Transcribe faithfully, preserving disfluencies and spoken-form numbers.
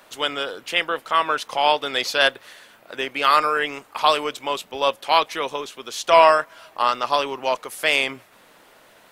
When the Chamber of Commerce called and they said they'd be honoring Hollywood's most beloved talk show host with a star on the Hollywood Walk of Fame,